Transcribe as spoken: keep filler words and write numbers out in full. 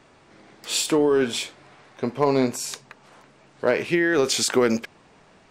storage components right here. Let's just go ahead and